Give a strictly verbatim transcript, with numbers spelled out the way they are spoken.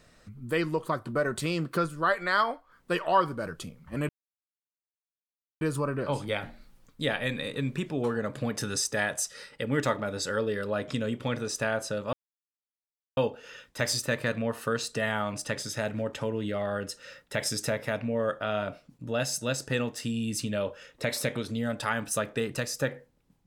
they look like the better team because right now they are the better team, and it is what it is. Oh yeah. Yeah, and, and people were going to point to the stats, and we were talking about this earlier. Like, you know, you point to the stats of, oh, oh, Texas Tech had more first downs, Texas had more total yards, Texas Tech had more uh, less less penalties. You know, Texas Tech was near on time. It's like they Texas Tech